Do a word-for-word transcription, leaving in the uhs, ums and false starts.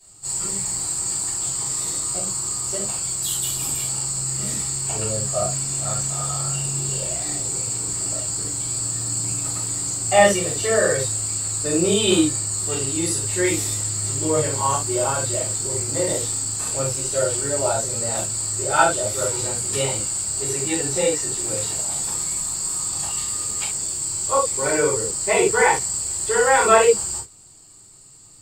As he matures, the need for the use of treats to lure him off the object will diminish once he starts realizing that the object represents the game. It's a give and take situation. Oh, right over. Hey, Brad, turn around, buddy.